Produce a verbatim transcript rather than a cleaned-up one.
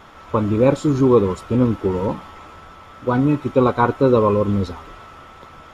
Quan diversos jugadors tenen color, guanya qui té la carta de valor més alt.